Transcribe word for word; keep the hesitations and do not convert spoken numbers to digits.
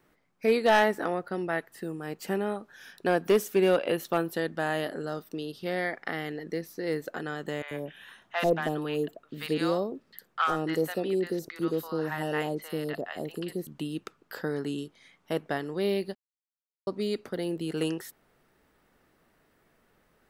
Hey you guys, and welcome back to my channel. Now this video is sponsored by Love Me Hair, and this is another headband wave video. Um, they sent me this beautiful highlighted, I think it's deep curly headband wig. I'll be putting the links